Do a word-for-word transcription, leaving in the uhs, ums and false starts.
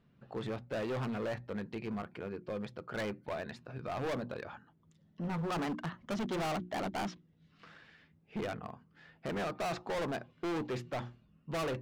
Kuusjohtaja Johanna Lehtonen digimarkkinointitoimisto Grapevineista. Hyvää huomenta, Johanna. No huomenta. Tosi kiva olla täällä taas. Hienoa. Hei, meillä on taas kolme uutista valittu